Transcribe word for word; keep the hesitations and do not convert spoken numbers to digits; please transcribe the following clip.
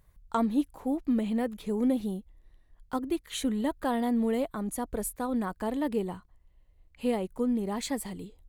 आम्ही खूप मेहनत घेऊनही अगदी क्षुल्लक कारणांमुळे आमचा प्रस्ताव नाकारला गेला हे ऐकून निराशा झाली.